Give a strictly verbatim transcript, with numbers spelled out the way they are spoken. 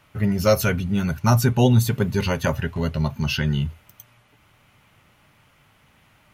Организацию Объединенных Наций полностью поддержать Африку в этом отношении.